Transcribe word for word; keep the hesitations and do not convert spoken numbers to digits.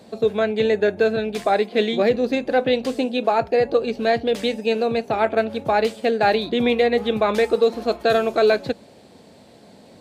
शुभमन गिल ने दस दस रन की पारी खेली। वहीं दूसरी तरफ रिंकू सिंह की बात करें तो इस मैच में बीस गेंदों में साठ रन की पारी खेल डाली। टीम इंडिया ने जिम्बाब्वे को दो सौ सत्तर रनों का लक्ष्य